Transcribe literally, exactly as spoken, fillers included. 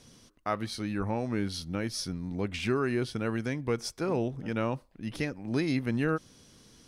obviously your home is nice and luxurious and everything, but still, you know, you can't leave, and you're